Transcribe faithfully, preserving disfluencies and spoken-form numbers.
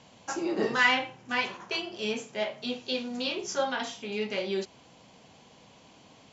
My my thing is that if it means so much to you that you